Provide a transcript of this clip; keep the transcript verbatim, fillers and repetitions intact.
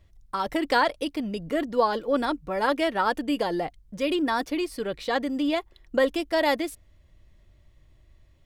आखरकार इक निग्गर दोआल होना बड़ा गै राहत दी गल्ल ऐ जेह्ड़ी ना छड़ी सुरक्षा दिंदी ऐ बल्के घरै दे